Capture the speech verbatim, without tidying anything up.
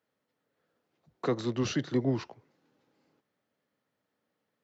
как задушить лягушку